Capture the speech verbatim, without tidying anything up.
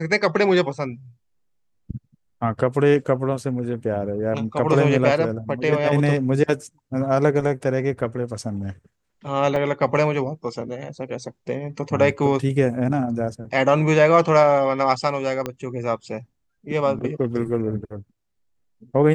सकते हैं कपड़े मुझे पसंद है। हाँ, कपड़े कपड़ों से मुझे प्यार है यार। हाँ, कपड़ों से कपड़े मुझे मिला प्यार है, तो अलग, फटे मुझे हुए हैं नए वो तो। नए मुझे अलग अलग तरह के कपड़े पसंद है। हाँ, अलग अलग कपड़े मुझे बहुत पसंद है, ऐसा कह सकते हैं। तो थोड़ा हाँ एक तो वो ठीक है है ना, जा सकते। एड ऑन भी हो जाएगा और थोड़ा मतलब आसान हो जाएगा बच्चों के हिसाब से। ये बात भी है। बिल्कुल बिल्कुल बिल्कुल। हो गई